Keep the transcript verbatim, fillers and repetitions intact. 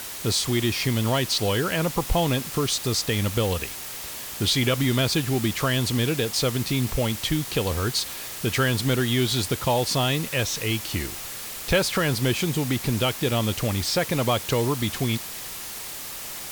a Swedish human rights lawyer and a proponent for sustainability. The C W message will be transmitted at seventeen point two kilohertz. The transmitter uses the call sign S A Q. Test transmissions will be conducted on the twenty-second of October between